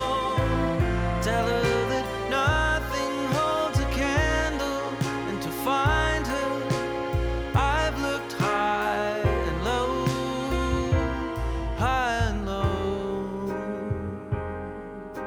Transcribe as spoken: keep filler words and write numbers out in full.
Tell her that nothing holds a candle, and to find her I've looked high and low, high and low.